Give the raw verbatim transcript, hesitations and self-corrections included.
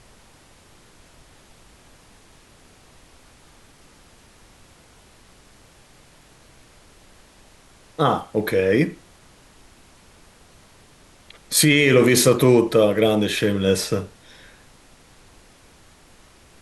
Ah, ok. Sì, l'ho vista tutta, grande Shameless.